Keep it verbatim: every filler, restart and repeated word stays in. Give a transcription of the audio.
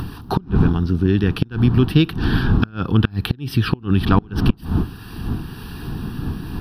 Kunde, wenn man so will, der Kinderbibliothek. Äh, und daher kenne ich sie schon und ich glaube, das geht